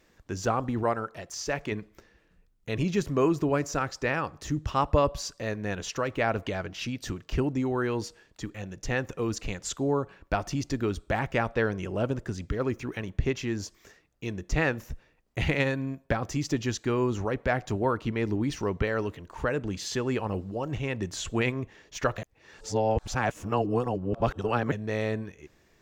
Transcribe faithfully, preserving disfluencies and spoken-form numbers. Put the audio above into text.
the zombie runner at second, and he just mows the White Sox down. Two pop-ups and then a strikeout of Gavin Sheets, who had killed the Orioles to end the tenth. O's can't score. Bautista goes back out there in the eleventh because he barely threw any pitches in the tenth. And Bautista just goes right back to work. He made Luis Robert look incredibly silly on a one-handed swing. Struck a and then